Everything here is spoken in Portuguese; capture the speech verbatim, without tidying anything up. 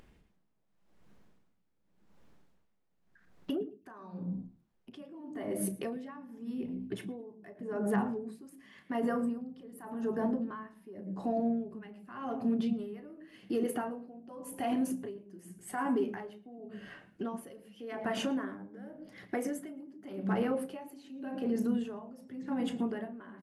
Então, o que acontece? Eu já vi, tipo, episódios avulsos, mas eu vi um que eles estavam jogando máfia com, como é que fala? Com dinheiro, e eles estavam com todos ternos pretos, sabe? Aí, tipo, nossa, eu fiquei apaixonada, mas isso tem muito tempo. Aí eu fiquei assistindo aqueles dos jogos, principalmente quando era máfia.